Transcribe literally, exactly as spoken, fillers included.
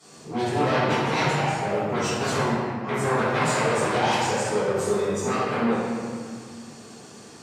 we feel like we can't test it, which this one puts on the console, it's like access to it, obviously, it's not permanent.